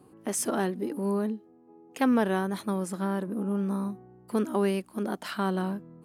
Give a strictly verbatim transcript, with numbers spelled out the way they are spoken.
السؤال بيقول كم مرة نحن وصغار بيقولولنا كن قوي، كن قد حالك،